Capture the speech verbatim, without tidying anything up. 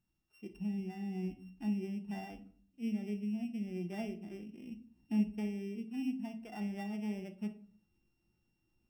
became unrooted, you know, they've been working every day, crazy. And so it kind of has to unravel the